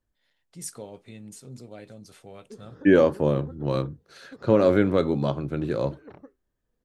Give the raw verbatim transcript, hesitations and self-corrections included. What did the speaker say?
Die Scorpions und so weiter und so fort. Ne? Ja, voll, voll. Kann man auf jeden Fall gut machen, finde ich auch.